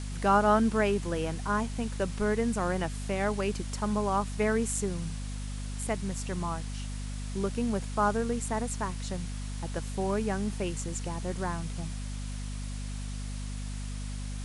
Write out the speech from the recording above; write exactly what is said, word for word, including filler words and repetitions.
got on bravely, and I think the Burdens are in a fair way to tumble off very soon," said Mister March, looking with fatherly satisfaction at the four young faces gathered round him.